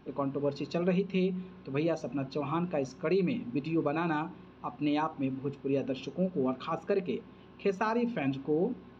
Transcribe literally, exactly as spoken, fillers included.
ये कंट्रोवर्सी चल रही थी। तो भैया सपना चौहान का इस कड़ी में वीडियो बनाना अपने आप में भोजपुरिया दर्शकों को और ख़ास करके खेसारी फैंस को